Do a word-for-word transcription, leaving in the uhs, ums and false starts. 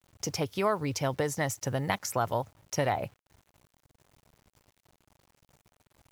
to take your retail business to the next level today.